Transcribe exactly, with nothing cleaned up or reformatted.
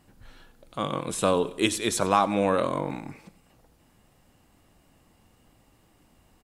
Uh, so it's it's a lot more. Um,